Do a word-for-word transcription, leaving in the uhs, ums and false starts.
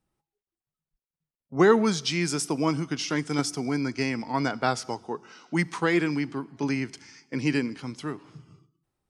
Where was Jesus, the one who could strengthen us to win the game on that basketball court? We prayed and we b- believed, and he didn't come through.